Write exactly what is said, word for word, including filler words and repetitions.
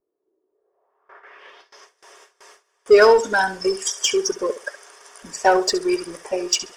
The old man leafed through the book and fell to reading the pages.